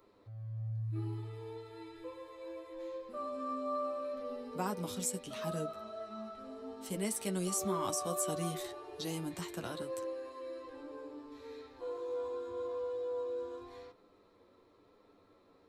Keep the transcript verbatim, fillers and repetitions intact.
بعد ما خلصت الحرب في ناس كانوا يسمعوا أصوات صريخ جاية من تحت الأرض.